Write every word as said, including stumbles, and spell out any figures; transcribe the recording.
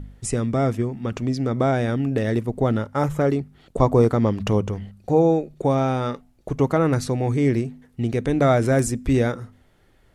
jinsi ambavyo matumizi mabaya ya muda yalivyokuwa na athari kwako wewe kama mtoto. Kwa kwa kutokana na somo hili, ningependa wazazi pia